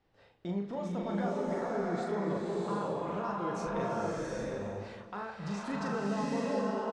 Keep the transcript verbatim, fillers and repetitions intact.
И не просто показывать греховную сторону, а радуется этому. А действительно наоборот.